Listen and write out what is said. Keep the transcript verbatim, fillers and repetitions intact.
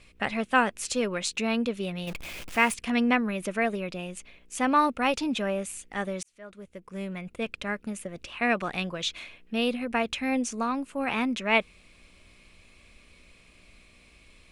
But her thoughts, too, were straying to Viamede, fast-coming memories of earlier days, some all bright and joyous, others filled with the gloom and thick darkness of a terrible anguish, made her by turns long for and dread.